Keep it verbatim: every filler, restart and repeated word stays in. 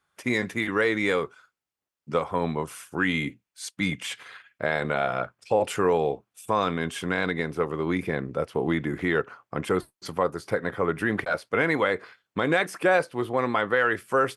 T N T Radio, the home of free speech and uh, cultural fun and shenanigans over the weekend. That's what we do here on Joseph Arthur's Technicolor Dreamcast. But anyway, my next guest was one of my very first